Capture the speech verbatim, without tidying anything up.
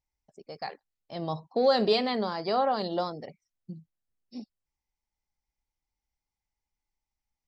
Así que calma. ¿En Moscú, en Viena, en Nueva York o en Londres?